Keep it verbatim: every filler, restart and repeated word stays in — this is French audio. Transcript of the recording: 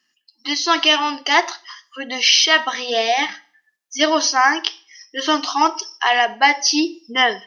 deux cent quarante-quatre rue de Chabrières, zéro cinq, deux cent trente à La Bâtie-Neuve.